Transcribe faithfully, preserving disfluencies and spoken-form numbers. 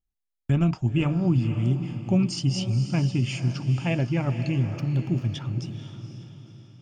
人们普遍误以为宫崎勤犯罪时重拍了第二部电影中的部分场景。